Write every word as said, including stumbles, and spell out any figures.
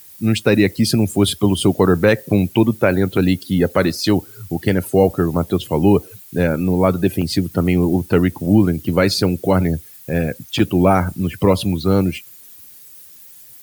não estaria aqui se não fosse pelo seu quarterback, com todo o talento ali que apareceu, o Kenneth Walker, o Matheus falou, é, no lado defensivo também o, o Tariq Woolen, que vai ser um corner é, titular nos próximos anos.